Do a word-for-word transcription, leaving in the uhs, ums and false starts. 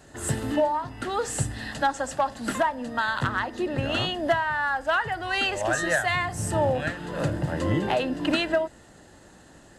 Fotos, nossas fotos animais. Ai, que lindas! Olha, Luiz, que Olha, sucesso! Muito. Aí. É incrível.